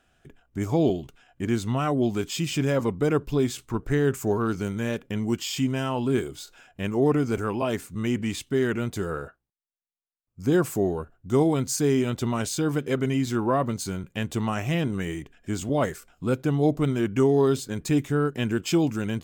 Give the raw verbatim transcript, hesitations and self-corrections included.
Behold, it is my will that she should have a better place prepared for her than that in which she now lives, in order that her life may be spared unto her. Therefore, go and say unto my servant Ebenezer Robinson, and to my handmaid, his wife, let them open their doors and take her and her children into